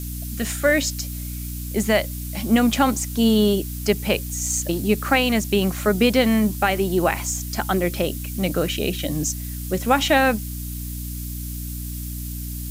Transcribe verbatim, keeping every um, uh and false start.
The first is that Noam Chomsky depicts Ukraine as being forbidden by the U S to undertake negotiations with Russia